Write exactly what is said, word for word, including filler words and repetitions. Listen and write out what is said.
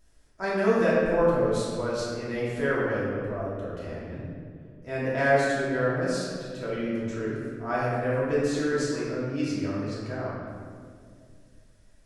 "I know that Porthos was in a fair way," replied D'Artagnan; "and as to Aramis, to tell you the truth, I have never been seriously uneasy on his account."